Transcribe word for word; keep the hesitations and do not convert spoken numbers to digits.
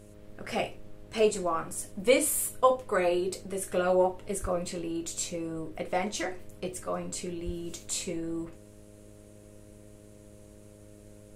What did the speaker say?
Okay, Page of Wands. This upgrade, this glow up is going to lead to adventure. It's going to lead to